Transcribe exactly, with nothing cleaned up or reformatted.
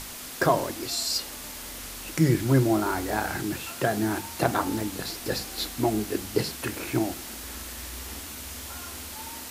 Calice. Excuse-moi mon langage, mais je suis tanné en tabarnak de ce monde de destruction.